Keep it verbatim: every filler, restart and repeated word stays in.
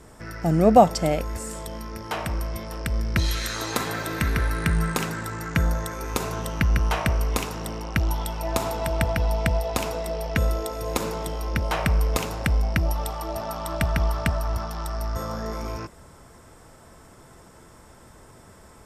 on robotics.